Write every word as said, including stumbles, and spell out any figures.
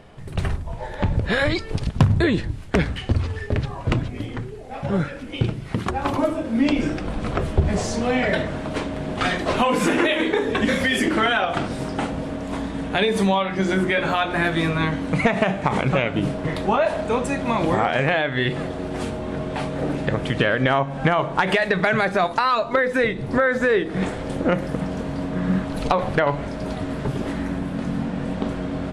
Hey! Hey! That wasn't me. That wasn't me. I swear. Jose, you piece of crap. I need some water because it's getting hot and heavy in there. Hot and heavy. What? Don't take my word. Hot and heavy. Don't you dare. No, no. I can't defend myself. Ow! Mercy! Mercy! Oh, no.